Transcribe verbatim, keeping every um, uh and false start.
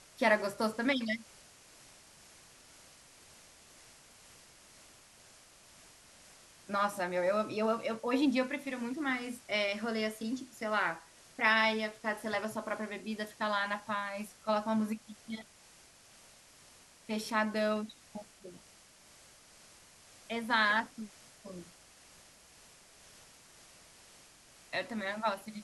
Que era gostoso também, né? Nossa, meu, eu, eu, eu- hoje em dia eu prefiro muito mais é, rolê assim, tipo, sei lá, praia, ficar, você leva a sua própria bebida, fica lá na paz, coloca uma musiquinha fechadão, tipo, exato. Eu também não gosto de